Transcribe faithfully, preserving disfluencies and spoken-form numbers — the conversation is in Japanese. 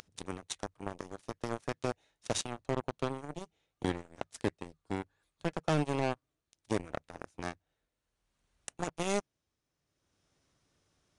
自分の近くまで寄せて寄せて写真を撮ることによりよりやっつけていく、そういった感じのゲームだったんですね。まあ、えー